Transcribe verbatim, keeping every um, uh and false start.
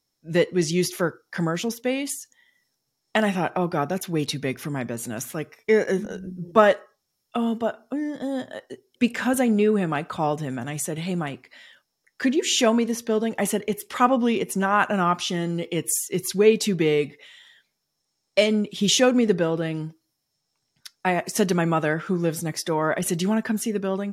that was used for commercial space. And I thought, oh God, that's way too big for my business. Like, uh, but, oh, but uh, because I knew him, I called him and I said, hey, Mike, could you show me this building? I said, it's probably, it's not an option. It's, it's way too big. And he showed me the building. I said to my mother who lives next door, I said, do you want to come see the building?